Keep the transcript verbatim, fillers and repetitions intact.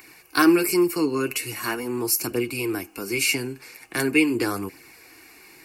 I'm looking forward to having more stability in my position and being done.